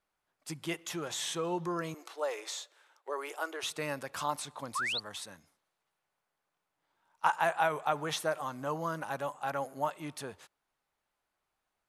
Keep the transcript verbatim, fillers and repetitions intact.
to get to a sobering place where we understand the consequences of our sin. I, I, I wish that on no one. I don't, I don't want you to